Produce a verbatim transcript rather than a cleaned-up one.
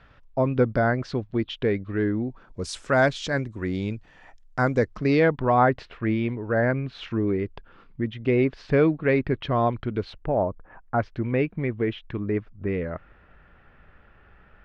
on the banks of which they grew, was fresh and green, and a clear bright stream ran through it, which gave so great a charm to the spot as to make me wish to live there.